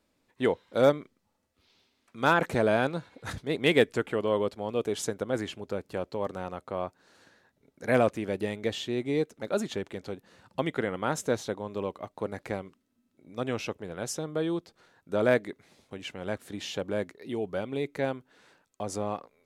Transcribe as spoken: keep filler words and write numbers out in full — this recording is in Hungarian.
Jó. Um, Márkelen még, még egy tök jó dolgot mondott, és szerintem ez is mutatja a tornának a relatíve gyengességét, meg az is egyébként, hogy amikor én a Mastersre gondolok, akkor nekem nagyon sok minden eszembe jut, de a leg, hogy is mondjam, a legfrissebb, legjobb emlékem az a